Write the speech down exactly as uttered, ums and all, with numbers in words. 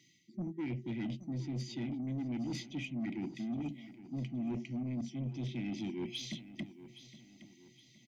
Umweltverhältnisse sehr minimalistischen Melodien und monotonen Synthesizer-Riffs.